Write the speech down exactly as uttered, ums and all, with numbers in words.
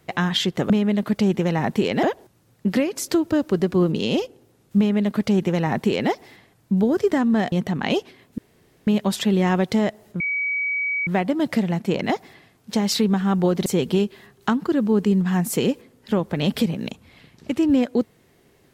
ආශ්‍රිතව මේ වෙනකොට ඉදි වෙලා තියෙන ග්‍රේට් ස්තූප පුද භූමියේ මේ වෙනකොට ඉදි වෙලා තියෙන බෝධිධම්මය තමයි මේ ඕස්ට්‍රේලියාවට වැඩම කරලා තියෙන ජයශ්‍රී මහා බෝධිසත්වගේ අංකුර බෝධීන් වහන්සේ රෝපණය කෙරෙන්නේ. ඉතින් මේ